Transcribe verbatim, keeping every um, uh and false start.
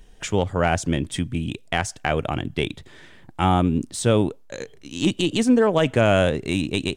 sexual harassment to be asked out on a date. Um, so uh, isn't there like a, a,